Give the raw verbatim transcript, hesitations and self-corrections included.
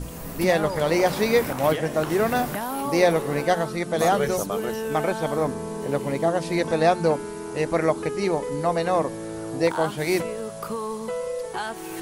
Días en los que la Liga sigue, como hoy frente al Girona. Días en los que Unicaja sigue peleando. Manresa, Manresa. Manresa, perdón. En los que Unicaja sigue peleando eh, por el objetivo no menor de conseguir